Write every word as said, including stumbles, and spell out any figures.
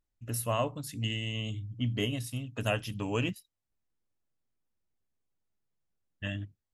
pessoal, consegui ir bem, assim, apesar de dores. Né?